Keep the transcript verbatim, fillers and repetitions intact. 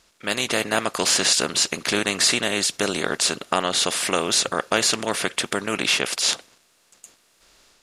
Many dynamical systems, including Sinai's billiards and Anosov flows, are isomorphic to Bernoulli shifts.